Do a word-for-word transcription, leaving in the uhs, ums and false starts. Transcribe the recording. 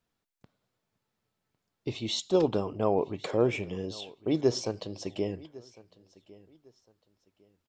If you still don't know what recursion is, read this sentence again.